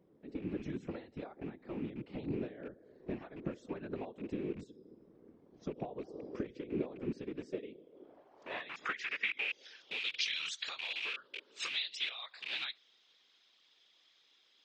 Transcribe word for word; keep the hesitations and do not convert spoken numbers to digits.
The Jews from Antioch and Iconium came there, and having persuaded the multitudes. So Paul was preaching, going from city to city, and he's preaching to people. Well, the Jews come over from Antioch, and I